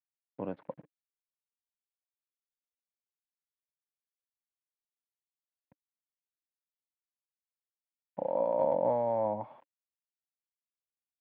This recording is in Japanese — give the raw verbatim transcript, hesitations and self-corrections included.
これとか。ああ。